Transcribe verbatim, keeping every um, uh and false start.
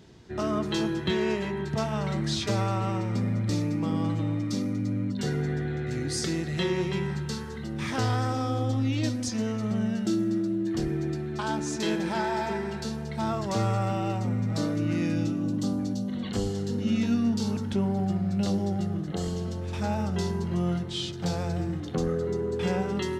of the big box shopping mall. You said, hey, how you doing? I said, hi, how are you? You don't know how much I have